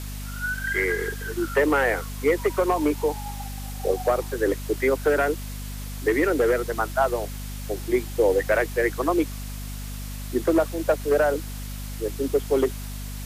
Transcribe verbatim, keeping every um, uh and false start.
que el tema ambiente económico por parte del Ejecutivo Federal debieron de haber demandado conflicto de carácter económico. Y entonces la Junta Federal de Asuntos Colegiados